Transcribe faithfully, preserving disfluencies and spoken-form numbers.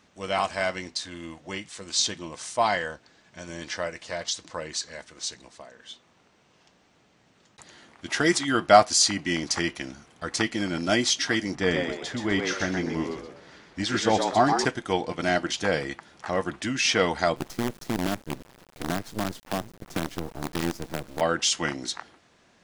without having to wait for the signal to fire and then try to catch the price after the signal fires. The trades that you're about to see being taken are taken in a nice trading day with two-way trending movement. These results aren't typical of an average day, however do show how the T F T method can maximize profit potential on days that have large swings